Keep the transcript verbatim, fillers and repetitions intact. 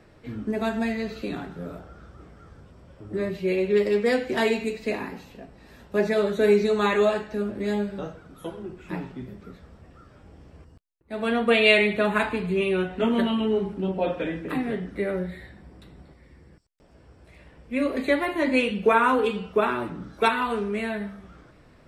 Hum. Um negócio mais assim, ó. Do, do jeito. Vê aí o que, que você acha. Fazer o um sorrisinho maroto. Tá, só um minutinho aqui. Eu vou no banheiro então, rapidinho. Não, não, não, não, não, não pode, peraí, peraí. Ai, meu Deus. Viu? Você vai fazer igual, igual, igual mesmo?